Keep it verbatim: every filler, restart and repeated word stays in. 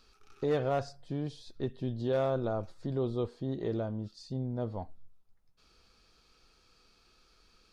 Erastus étudia la philosophie et la médecine neuf ans.